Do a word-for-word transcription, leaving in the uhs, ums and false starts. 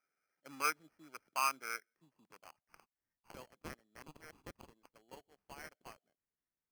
emergency responder two people dot com. So again, in many jurisdictions, the local fire department